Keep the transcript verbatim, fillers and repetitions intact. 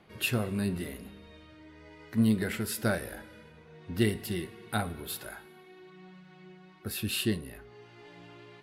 Черный день. Книга шестая. Дети Августа. Посвящение.